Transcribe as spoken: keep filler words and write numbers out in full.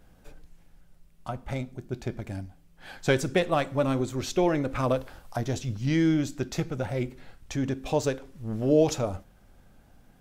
I paint with the tip again. So it's a bit like when I was restoring the palette, I just used the tip of the hake to deposit water.